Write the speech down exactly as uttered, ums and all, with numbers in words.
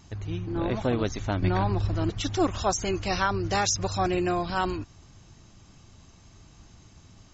ایفای وظیفه میکنه. نام خدا. چطور خواستین که هم درس بخوانین و هم